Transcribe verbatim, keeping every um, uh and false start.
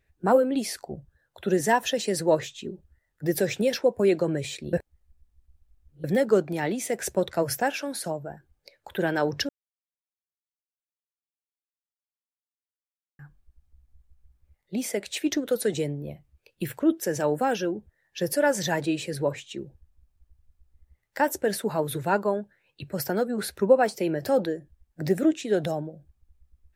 małym lisku, który zawsze się złościł, gdy coś nie szło po jego myśli. Pewnego dnia lisek spotkał starszą sowę, która nauczyła Lisek ćwiczył to codziennie i wkrótce zauważył, że coraz rzadziej się złościł. Kacper słuchał z uwagą i postanowił spróbować tej metody, gdy wróci do domu.